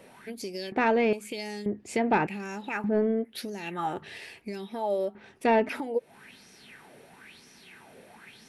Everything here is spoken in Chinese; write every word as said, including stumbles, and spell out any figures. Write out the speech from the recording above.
几个大类先先把它划分出来嘛，然后再通过